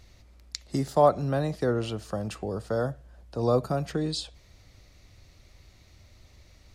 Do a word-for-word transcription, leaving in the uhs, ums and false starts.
He fought in many theaters of French warfare: the Low Countries,